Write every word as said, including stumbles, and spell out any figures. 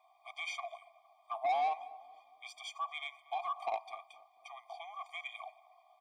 Additionally, the R O M is distributing other content to include a video